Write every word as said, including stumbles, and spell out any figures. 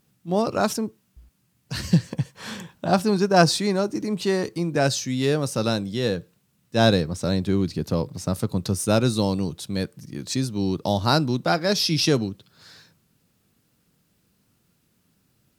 ما رفتیم رفتیم اونجا دستشویی اینا، دیدیم که این دستشویی مثلا یه دره مثلا اینطوری بود که تا مثلا فکر کن تا سر زانوت چیز بود، آهن بود، بقیه شیشه بود.